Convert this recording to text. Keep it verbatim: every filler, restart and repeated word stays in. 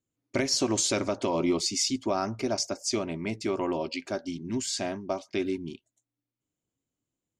Presso l'osservatorio si situa anche la stazione meteorologica di Nus Saint-Barthélemy.